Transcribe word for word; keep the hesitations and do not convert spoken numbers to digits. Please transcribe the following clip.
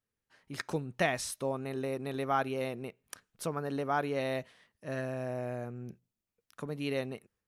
il contesto nelle, nelle varie, ne, insomma, nelle varie, eh, come dire, ne,